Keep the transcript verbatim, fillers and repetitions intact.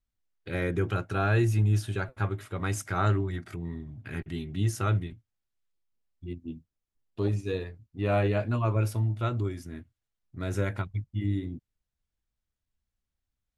É, deu pra trás e nisso já acaba que fica mais caro ir pra um Airbnb, sabe? E- pois é. E aí, a- não, agora são pra dois, né? Mas aí acaba que